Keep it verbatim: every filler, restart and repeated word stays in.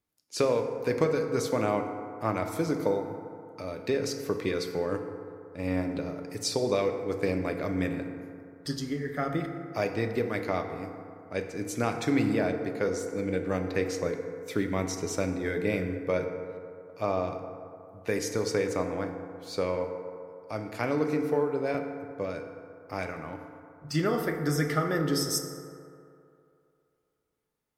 So they put this one out on a physical uh, disc for P S four, and uh, it sold out within like a minute. Did you get your copy? I did get my copy. I, it's not to me yet because limited run takes like three months to send you a game, but uh, they still say it's on the way. So I'm kind of looking forward to that, but I don't know. Do you know if it, does it come in just